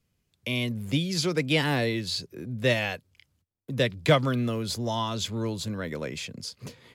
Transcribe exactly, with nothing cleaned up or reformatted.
And these are the guys that that govern those laws, rules, and regulations.